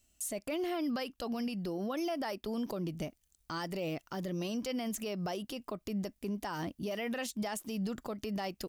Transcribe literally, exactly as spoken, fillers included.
Second hand bike ತಗೊಂಡಿದ್ದು ಒಳ್ಳೇದಾಯ್ತು ಅನ್ಕೊಂಡಿದ್ದೆ. ಆದ್ರೆ ಅದ್ರ ಮೇಂಟೆನೆನ್ಸ್‌ಗೆ ಬೈಕಿಗ್ ಕೊಟ್ಟಿದ್ದಕ್ಕಿಂತ ಎರಡರಷ್ಟ್ ಜಾಸ್ತಿ ದುಡ್ಡ್ ಕೊಟ್ಟಿದ್ದಾಯ್ತು.